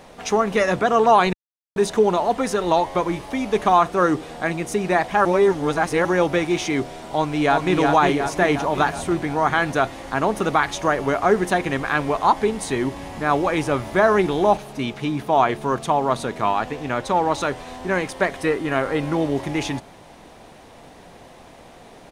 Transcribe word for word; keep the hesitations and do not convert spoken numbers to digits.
try and get a better line. This corner opposite lock, but we feed the car through, and you can see there Perez was actually a real big issue on the uh, on middle the, uh, way the, uh, stage the, uh, of that swooping right-hander, and onto the back straight. We're overtaking him, and we're up into now what is a very lofty P five for a Toro Rosso car. I think, you know, Toro Rosso, you don't expect it, you know, in normal conditions.